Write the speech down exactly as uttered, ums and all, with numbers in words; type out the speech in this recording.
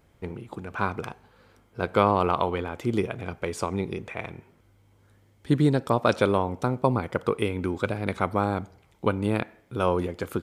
ยังมีคุณภาพละแล้วก็เราเอาเวลาที่เหลือนะครับไปซ้อมอย่างอื่นแทนพี่ๆนักกอล์ฟอาจจะลองตั้งเป้าหมายกับตัวเองดูก็ได้นะครับว่าวันนี้เราอยากจะฝึก